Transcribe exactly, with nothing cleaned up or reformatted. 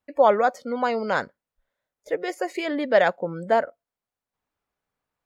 Tipul a luat numai un an. Trebuie să fie liber acum, dar...